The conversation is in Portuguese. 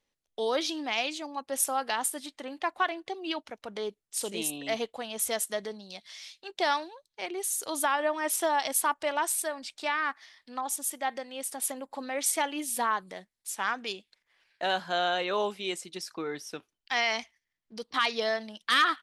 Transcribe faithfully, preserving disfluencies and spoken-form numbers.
Hoje, em média, uma pessoa gasta de trinta a quarenta mil para poder solic- eh, Sim. reconhecer a cidadania. Então, eles usaram essa, essa apelação de que ah, nossa cidadania está sendo comercializada, sabe? Aham, eu ouvi esse discurso. É, do Tajani. Ah,